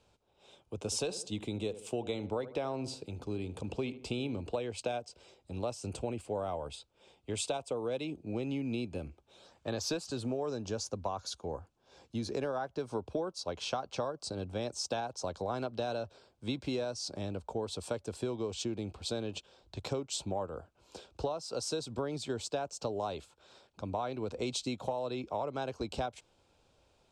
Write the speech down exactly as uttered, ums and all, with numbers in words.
With Assist, you can get full game breakdowns, including complete team and player stats, in less than twenty-four hours. Your stats are ready when you need them. And Assist is more than just the box score. Use interactive reports like shot charts and advanced stats like lineup data, V P S, and of course effective field goal shooting percentage to coach smarter. Plus, Assist brings your stats to life. Combined with H D quality, automatically capture